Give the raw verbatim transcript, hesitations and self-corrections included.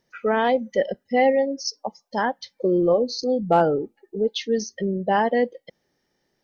described the appearance of that colossal bulk which was embedded